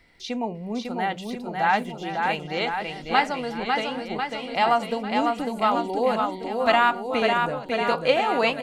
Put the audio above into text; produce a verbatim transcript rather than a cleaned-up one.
estimam muito, estimam né, a dificuldade muito, né, de aprender, aprender, mas ao mesmo tempo, mas, ao mesmo tempo elas dão muito elas valor, valor para a perda. perda. Então, eu, hein?